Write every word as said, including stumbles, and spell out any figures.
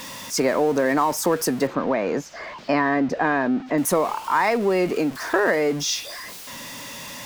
to get older in all sorts of different ways. And, um, and so I would encourage